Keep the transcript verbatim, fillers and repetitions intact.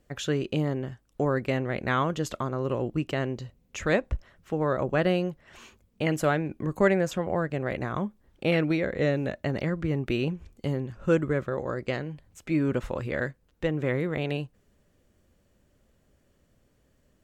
actually in Oregon right now, just on a little weekend trip for a wedding. And so I'm recording this from Oregon right now, and we are in an Airbnb in Hood River, Oregon. It's beautiful here. Been very rainy.